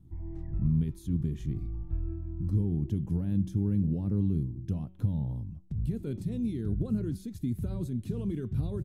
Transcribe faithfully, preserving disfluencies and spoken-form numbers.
Mitsubishi. Go to grand touring waterloo dot com. Get the ten year, one hundred sixty thousand kilometer power